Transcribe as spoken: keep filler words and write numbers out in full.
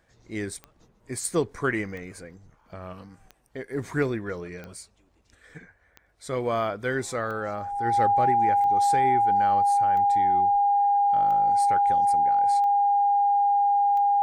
is is still pretty amazing. Um, it, it really, really is. So uh, there's our uh, there's our buddy we have to go save, and now it's time to uh, start killing some guys.